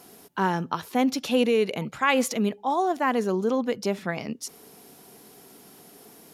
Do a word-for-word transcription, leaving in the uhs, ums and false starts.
um, authenticated and priced. I mean, all of that is a little bit different.